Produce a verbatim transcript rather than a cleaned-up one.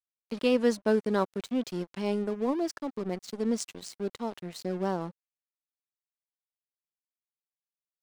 It gave us both an opportunity of paying the warmest compliments to the mistress who had taught her so well.